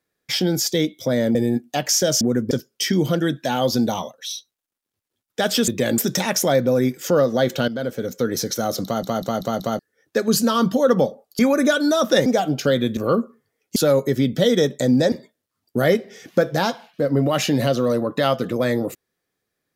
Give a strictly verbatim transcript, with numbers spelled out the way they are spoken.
Washington state plan and in excess would have been two hundred thousand dollars. That's just a dent. It's the tax liability for a lifetime benefit of thirty-six thousand five hundred fifty-five that was non-portable. He would have gotten nothing, gotten traded to her. So if he'd paid it and then, right? But that, I mean, Washington hasn't really worked out. They're delaying